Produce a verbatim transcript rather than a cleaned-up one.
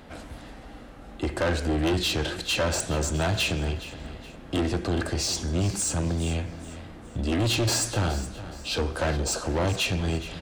И каждый вечер в час назначенный, или это только снится мне, девичий стан, шелками схваченный,